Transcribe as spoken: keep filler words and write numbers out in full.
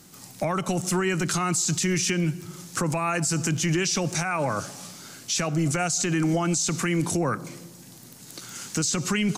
Article three of the Constitution provides that the judicial power shall be vested in one Supreme Court. The Supreme